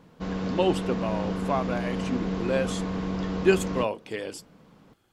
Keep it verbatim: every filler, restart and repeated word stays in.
Most of all, Father, I ask you to bless this broadcast